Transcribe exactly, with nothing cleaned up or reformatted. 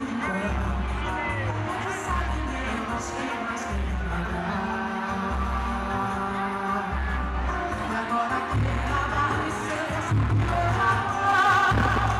Agora que